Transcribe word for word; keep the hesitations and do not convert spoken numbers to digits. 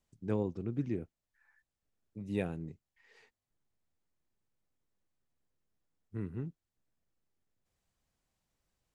Ne olduğunu biliyor. Yani. Hı hı.